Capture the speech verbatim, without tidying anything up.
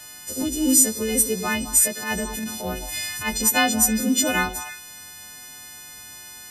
Ultimul săculesc de bani se cadă prin hol. Acesta a ajuns într-un ciorap.